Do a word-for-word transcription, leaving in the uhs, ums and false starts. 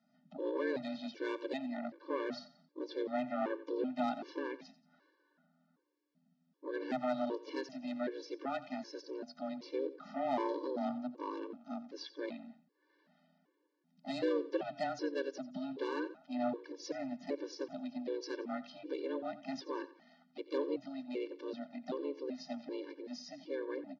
Well, let's just drop it in here, of course. Once we render our blue dot effect, we're going to have our little test of the emergency broadcast system that's going to crawl along the bottom of the screen. And you know, a bit of a downside that it's a blue dot, you know, considering the type of stuff that we can do inside of Marquee, but you know what? Guess what? I don't need to leave Media Composer, I don't need to leave Symfony, I can just sit here right in the